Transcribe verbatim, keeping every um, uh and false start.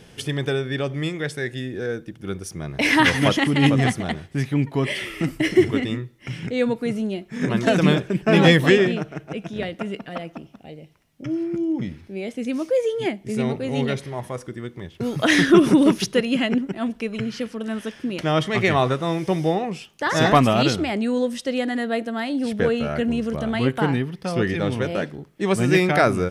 O investimento era de ir ao domingo, esta é aqui uh, tipo durante a semana. Uma escurinha. semana. Diz aqui um coto. Um cotinho. E uma coisinha. Mano, também, ninguém vê. Aqui, aqui olha, tens, olha aqui, olha. Ui. Vês? Tens aí uma coisinha. Tens aí uma coisinha. Um gasto de alface que eu tive a comer. O, o vegetariano é um bocadinho chafurdamos a comer. Não, mas como é que é, malta? Estão tão bons? Tá, é para andar. Fixe, man. E o lobo vegetariano anda bem também. E o boi carnívoro pá. também. O boi carnívoro está ótimo. Aqui está um espetáculo. É. E vocês aí em casa?